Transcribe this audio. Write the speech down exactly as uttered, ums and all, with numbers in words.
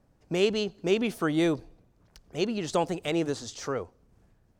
Maybe, maybe for you, maybe you just don't think any of this is true.